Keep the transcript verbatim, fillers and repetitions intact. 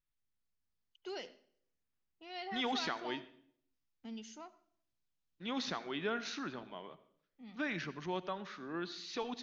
对，因为你有他突然说，想过一，嗯，你说，你有想过一件事情吗？嗯。为什么说当时萧